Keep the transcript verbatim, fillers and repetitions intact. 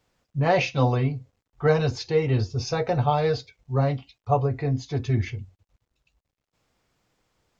Nationally, Granite State is the second highest ranked public institution.